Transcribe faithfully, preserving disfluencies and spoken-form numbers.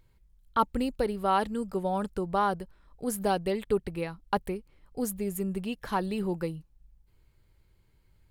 ਆਪਣੇ ਪਰਿਵਾਰ ਨੂੰ ਗੁਆਉਣ ਤੋਂ ਬਾਅਦ ਉਸ ਦਾ ਦਿਲ ਟੁੱਟ ਗਿਆ ਅਤੇ ਉਸ ਦੀ ਜ਼ਿੰਦਗੀ ਖਾਲੀ ਹੋ ਗਈ।